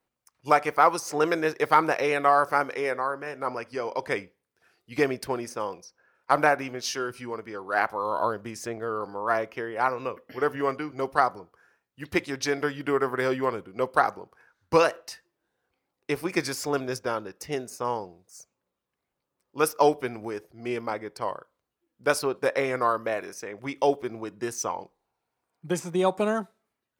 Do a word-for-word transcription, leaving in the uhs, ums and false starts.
like if I was slimming this, if I'm the A and R, if I'm A and R man, and I'm like, yo, okay, you gave me twenty songs. I'm not even sure if you want to be a rapper or R and B singer or Mariah Carey. I don't know. Whatever you want to do, no problem. You pick your gender, you do whatever the hell you want to do, no problem. But if we could just slim this down to ten songs, let's open with Me and My Guitar. That's what the A and R Matt is saying. We open with this song. This is the opener?